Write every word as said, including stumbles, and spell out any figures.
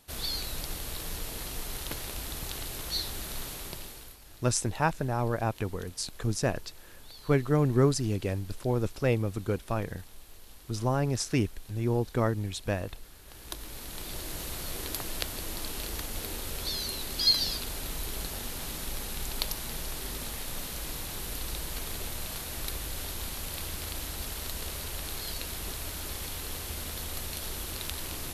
Less than half an hour afterwards, Cosette, who had grown rosy again before the flame of a good fire, was lying asleep in the old gardener's bed.